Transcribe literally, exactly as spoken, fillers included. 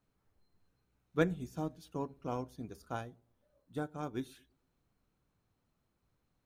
When he saw the storm clouds in the sky, Jaka wished